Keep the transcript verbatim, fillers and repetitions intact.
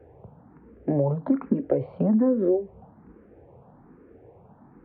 мультик непоседа зу.